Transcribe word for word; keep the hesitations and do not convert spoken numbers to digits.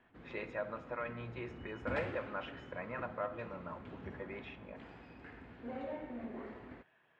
Все эти односторонние действия Израиля в нашей стране направлены на увековечение.